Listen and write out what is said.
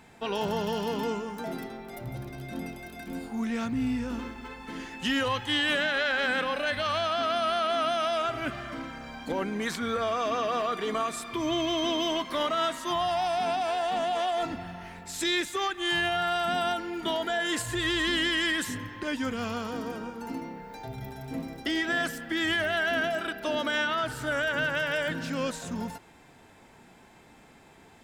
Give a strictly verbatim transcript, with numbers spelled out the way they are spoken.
Julia mía, yo quiero regar con mis lágrimas tu corazón. Si soñando me hiciste llorar y despierto me has hecho sufrir.